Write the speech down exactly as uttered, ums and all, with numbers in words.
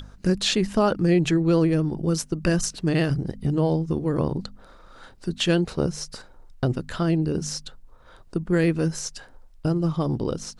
that she thought Major William was the best man in all the world, the gentlest and the kindest, the bravest and the humblest.